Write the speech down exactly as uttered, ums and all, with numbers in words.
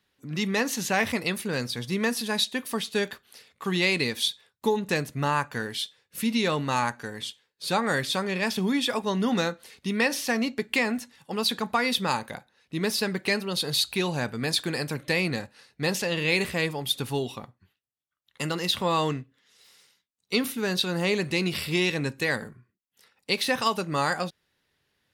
Die mensen zijn geen influencers. Die mensen zijn stuk voor stuk creatives, contentmakers, videomakers, zangers, zangeressen, hoe je ze ook wil noemen. Die mensen zijn niet bekend omdat ze campagnes maken. Die mensen zijn bekend omdat ze een skill hebben. Mensen kunnen entertainen. Mensen een reden geven om ze te volgen. En dan is gewoon influencer een hele denigrerende term. Ik zeg altijd maar, als